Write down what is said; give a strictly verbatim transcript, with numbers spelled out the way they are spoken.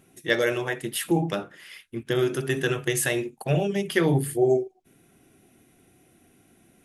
e agora não vai ter desculpa. Então eu tô tentando pensar em como é que eu vou